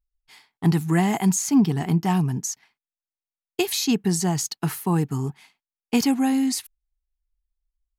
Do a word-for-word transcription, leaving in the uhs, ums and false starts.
and of rare and singular endowments. If she possessed a foible, it arose